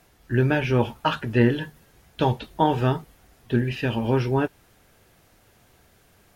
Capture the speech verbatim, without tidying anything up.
Le major Archdale tente en vain de lui faire rejoindre